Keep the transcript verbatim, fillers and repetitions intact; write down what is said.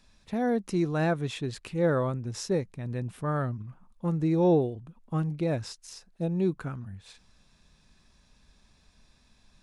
Charity lavishes care on the sick and infirm, on the old, on guests and newcomers.